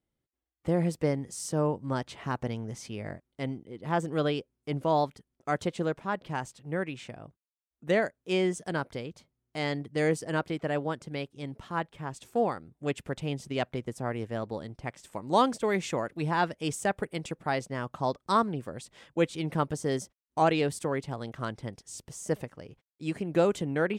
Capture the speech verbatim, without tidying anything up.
There has been so much happening this year, and it hasn't really involved our titular podcast, Nerdy Show. There is an update, and there's an update that I want to make in podcast form, which pertains to the update that's already available in text form. Long story short, we have a separate enterprise now called Omniverse, which encompasses audio storytelling content specifically. You can go to nerdy